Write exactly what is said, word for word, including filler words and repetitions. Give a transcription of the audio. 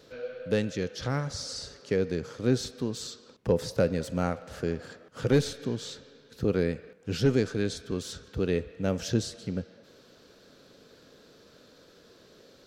Będzie czas, kiedy Chrystus powstanie z martwych. Chrystus, który, żywy Chrystus, który nam wszystkim